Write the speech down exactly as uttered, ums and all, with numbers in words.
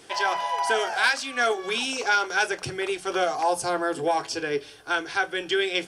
So as you know, we um, as a committee for the Alzheimer's Walk today um, have been doing a